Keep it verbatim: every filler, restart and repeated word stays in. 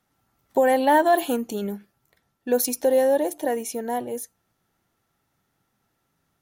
Por el lado argentino, los historiadores tradicionales